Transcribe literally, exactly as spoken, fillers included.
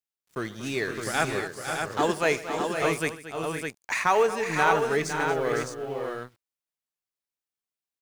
for years. Forever. Forever. I was like, I was like, I was like, I was like, how is it not a race war